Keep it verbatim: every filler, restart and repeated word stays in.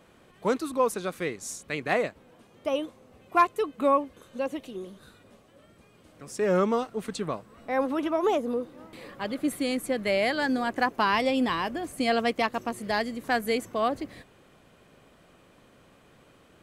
Quantos gols você já fez? Tem ideia? Tenho quatro gols do nosso time. Então você ama o futebol? É um futebol mesmo. A deficiência dela não atrapalha em nada, sim, ela vai ter a capacidade de fazer esporte.